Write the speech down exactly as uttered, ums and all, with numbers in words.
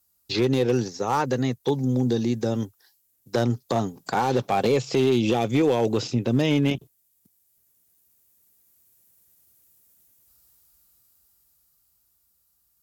generalizada, né? Todo mundo ali dando, dando pancada, parece. Você já viu algo assim também, né?